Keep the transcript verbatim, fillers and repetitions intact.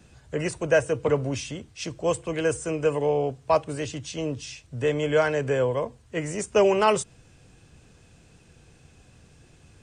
riscul de a se prăbuși și costurile sunt de vreo patruzeci și cinci de milioane de euro. Există un alt